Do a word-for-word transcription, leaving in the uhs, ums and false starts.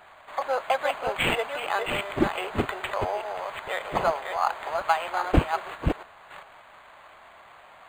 Although everything should be under safe control, there is a lot of violence.